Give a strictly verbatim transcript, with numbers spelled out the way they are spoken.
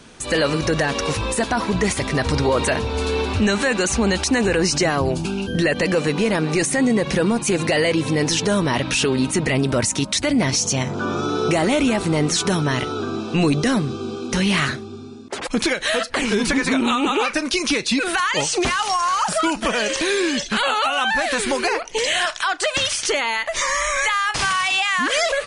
stylowych dodatków, zapachu desek na podłodze, nowego słonecznego rozdziału. Dlatego wybieram wiosenne promocje w Galerii Wnętrz Domar przy ulicy Braniborskiej czternaście. Galeria Wnętrz Domar. Mój dom to ja. Czekaj, czekaj, czekaj. A, a ten kinkiecik? Wal śmiało! Super! A, a lampę też mogę? Oczywiście! Dawaj!